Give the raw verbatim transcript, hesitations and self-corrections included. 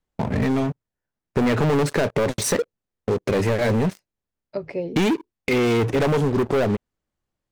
Bueno, tenía como unos catorce o trece años Ok. y eh, éramos un grupo de amigos.